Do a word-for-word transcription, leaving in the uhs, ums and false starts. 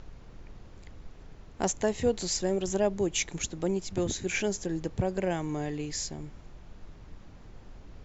оставь отзыв своим разработчикам чтобы они тебя усовершенствовали до программы алиса